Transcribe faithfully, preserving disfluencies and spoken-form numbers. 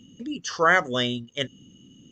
maybe traveling and